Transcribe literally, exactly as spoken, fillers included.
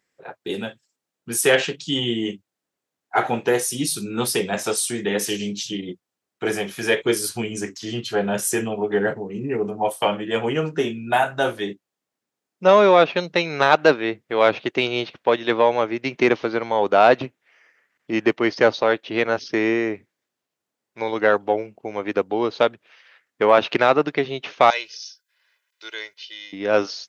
vale a pena. Você acha que acontece isso? Não sei, nessa sua ideia, se a gente, por exemplo, fizer coisas ruins aqui, a gente vai nascer num lugar ruim ou numa família ruim, ou não tem nada a ver? Não, eu acho que não tem nada a ver. Eu acho que tem gente que pode levar uma vida inteira fazendo maldade e depois ter a sorte de renascer num lugar bom, com uma vida boa, sabe? Eu acho que nada do que a gente faz durante as